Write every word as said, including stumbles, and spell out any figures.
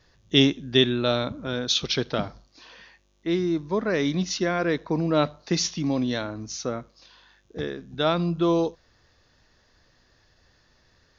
e della eh, società. E vorrei iniziare con una testimonianza, eh, dando